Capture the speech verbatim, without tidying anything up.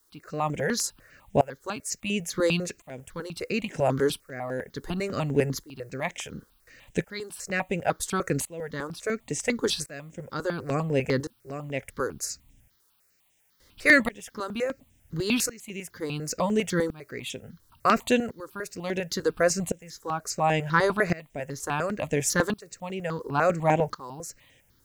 fifty kilometers, while their flight speeds range from twenty to eighty kilometers per hour, depending on wind speed and direction. The crane's snapping upstroke and slower downstroke distinguishes them from other long-legged, long-necked birds. Here in British Columbia, we usually see these cranes only during migration. Often, we're first alerted to the presence of these flocks flying high overhead by the sound of their seven to twenty note loud rattle calls